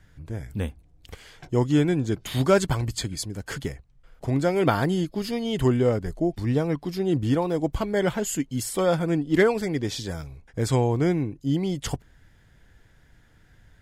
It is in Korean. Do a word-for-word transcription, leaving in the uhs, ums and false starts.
근데 네. 여기에는 이제 두 가지 방비책이 있습니다. 크게. 공장을 많이 꾸준히 돌려야 되고 물량을 꾸준히 밀어내고 판매를 할 수 있어야 하는 일회용 생리대 시장에서는 이미 접